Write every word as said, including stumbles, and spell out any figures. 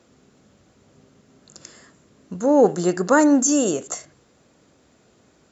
бублик бандит